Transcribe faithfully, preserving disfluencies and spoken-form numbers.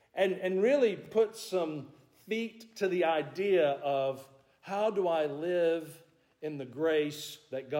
and, and really put some feet to the idea of how do I live in the grace that God